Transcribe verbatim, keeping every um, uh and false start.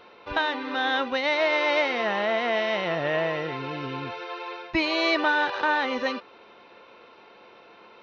find my way. Be my eyes and